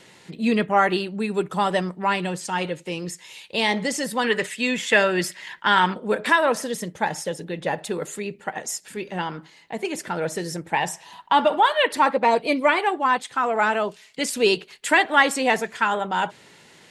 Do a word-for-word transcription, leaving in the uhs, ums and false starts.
Uniparty, we would call them Rhino side of things. And this is one of the few shows um, where Colorado Citizen Press does a good job too, or Free Press. Free, um, I think it's Colorado Citizen Press. Uh, but wanted to talk about in Rhino Watch Colorado this week, Trent Lacey has a column up.